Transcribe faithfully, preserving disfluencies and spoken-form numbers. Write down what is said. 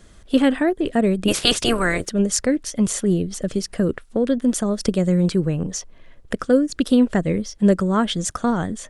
He had hardly uttered these hasty words when the skirts and sleeves of his coat folded themselves together into wings. The clothes became feathers, and the galoshes claws.